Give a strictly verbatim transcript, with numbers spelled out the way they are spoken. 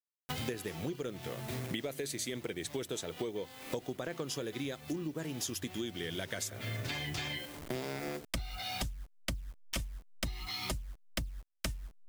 Desde muy pronto, Vivaces y siempre dispuestos al juego, ocupará con su alegría un lugar insustituible en la casa.